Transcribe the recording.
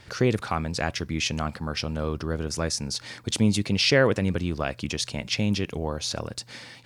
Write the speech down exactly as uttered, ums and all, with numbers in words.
Creative Commons Attribution Non-Commercial No Derivatives License, which means you can share it with anybody you like. You just can't change it or sell it.